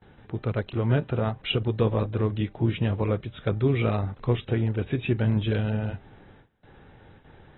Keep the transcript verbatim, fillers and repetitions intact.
półtora kilometra, przebudowa drogi Kuźnia-Wola Biecka Duża. Koszt tej inwestycji będzie